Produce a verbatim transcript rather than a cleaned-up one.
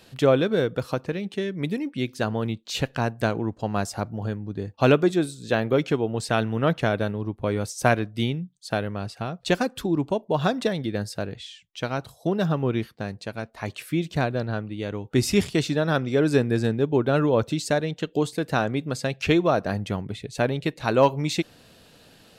جالبه به خاطر اینکه میدونیم یک زمانی چقدر در اروپا مذهب مهم بوده. حالا بجز جنگایی که با مسلمونا کردن اروپایی‌ها سر دین، سر مذهب، چقدر تو اروپا با هم جنگیدن سرش، چقدر خون همو ریختن، چقدر تکفیر کردن همدیگه رو، به سیخ کشیدن همدیگه رو زنده زنده بردن رو آتش سر اینکه غسل تعمید مثلا کی باید انجام بشه، سر اینکه طلاق میشه.